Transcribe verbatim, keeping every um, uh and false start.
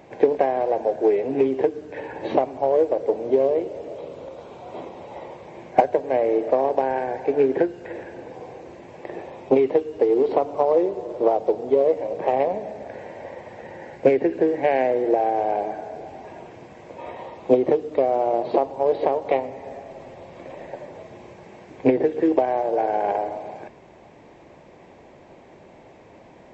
Chúng ta là một quyển nghi thức sám hối và tụng giới. Ở trong này có ba cái nghi thức. Nghi thức tiểu sám hối và tụng giới hàng tháng. Nghi thức thứ hai là nghi thức uh, sám hối sáu căn. Nghi thức thứ ba là